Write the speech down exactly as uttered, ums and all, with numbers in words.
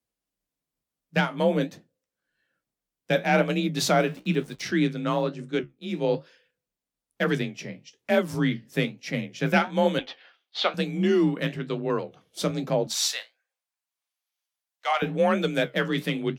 that moment that Adam and Eve decided to eat of the tree of the knowledge of good and evil, everything changed. Everything changed. At that moment, something new entered the world, something called sin. God had warned them that everything would